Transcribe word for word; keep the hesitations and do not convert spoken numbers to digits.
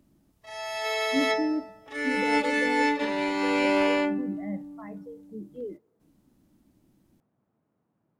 You see, he doesn't as good at fighting he is.